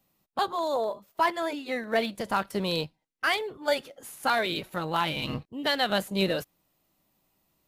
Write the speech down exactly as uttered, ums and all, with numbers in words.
Bubble, finally you're ready to talk to me. I'm, like, sorry for lying. None of us knew those